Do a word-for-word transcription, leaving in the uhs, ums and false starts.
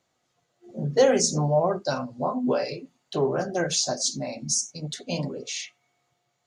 There is more than one way to render such names into English.